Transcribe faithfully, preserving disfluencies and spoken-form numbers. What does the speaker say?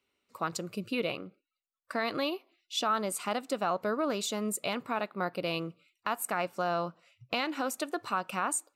quantum computing. Currently, Sean is head of developer relations and product marketing at Skyflow and host of the podcast,